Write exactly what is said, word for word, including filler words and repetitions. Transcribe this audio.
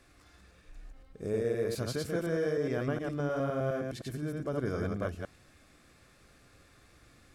Ε, σας έφερε η ανάγκη να επισκεφτείτε την πατρίδα, δεν υπάρχει.